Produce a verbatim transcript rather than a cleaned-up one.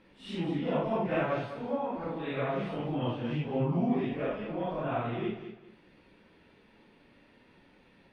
Si vous voulez, on prend le garage souvent, quand on est garagiste, on commence, on loue et puis après, on commence à arriver.